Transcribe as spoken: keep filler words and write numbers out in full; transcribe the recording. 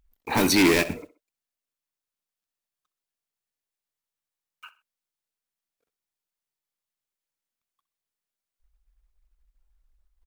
Ah sì, eh?